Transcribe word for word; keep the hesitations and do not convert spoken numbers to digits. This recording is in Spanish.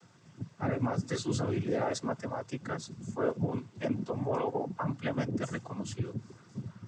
Además de sus habilidades matemáticas, fue un entomólogo ampliamente reconocido.